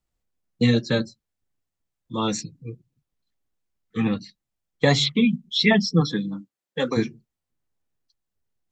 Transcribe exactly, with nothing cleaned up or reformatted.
Evet, evet, maalesef. Evet. Ya şey, şey açısından söylüyorum. Ya buyur.